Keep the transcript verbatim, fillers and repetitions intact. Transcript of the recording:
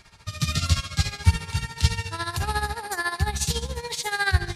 啊，心上